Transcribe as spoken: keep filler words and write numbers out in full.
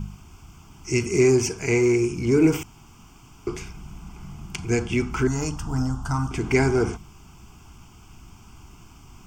It is a unified that you create when you come together.